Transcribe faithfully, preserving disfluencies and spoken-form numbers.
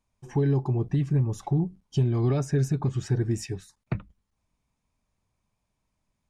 Fue Lokomotiv de Moscú quien logró hacerse con sus servicios.